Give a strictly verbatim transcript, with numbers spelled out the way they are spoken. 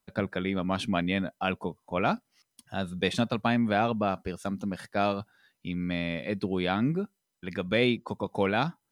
כלכלי ממש מעניין על קוקה קולה. אז בשנת אלפיים וארבע פרסמת מחקר עם אדרו יאנג לגבי קוקה קולה,